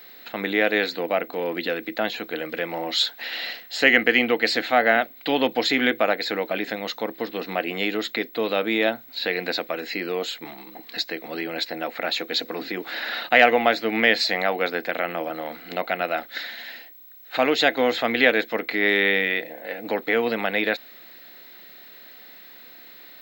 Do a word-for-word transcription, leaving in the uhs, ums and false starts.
Familiares do barco Villa de Pitanxo, que lembremos, seguen pedindo que se faga todo o posible para que se localicen os corpos dos mariñeiros que todavía seguen desaparecidos este, como digo, neste naufraxio que se produciu hai algo máis dun mes en augas de Terranova, no, no Canadá. Falou xa cos familiares porque golpeou de maneira